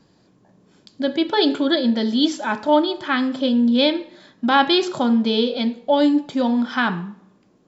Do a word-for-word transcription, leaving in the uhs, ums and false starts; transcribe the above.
the people included in the list are Tony Tan Keng Yam Babes Conde and Oei Tiong Ham